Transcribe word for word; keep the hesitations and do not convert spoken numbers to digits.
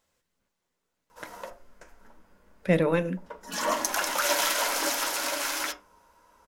Pero bueno.